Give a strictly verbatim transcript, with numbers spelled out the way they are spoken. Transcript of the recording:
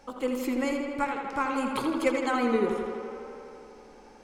quand elle fumait par, par les trous qu'il y avait dans les murs.